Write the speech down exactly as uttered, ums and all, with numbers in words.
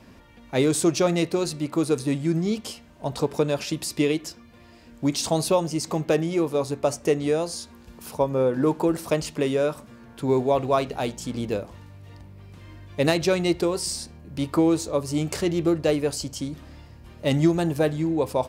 I also joined Ethos because of the unique entrepreneurship spirit, which transformed this company over the past ten years from a local French player to a worldwide I T leader. And I joined Ethos because of the incredible diversity and human value of our